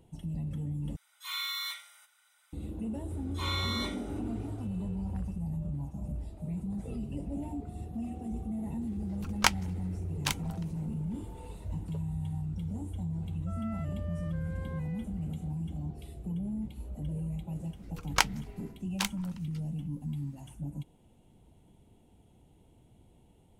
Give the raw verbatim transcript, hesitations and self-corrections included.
Bebas sama kenaikan pada bayar pajak kendaraan bermotor. Oke teman-teman, yuk buruan bayar pajak kendaraan juga balik lagi menandakan sertifikat penjualan ini akan tugas tanggal tiga belas Desember ya. Masih menunggu cukup lama, tapi tidak salah kalau kamu bayar pajak tepat waktu tiga Desember dua ribu enam belas. Batas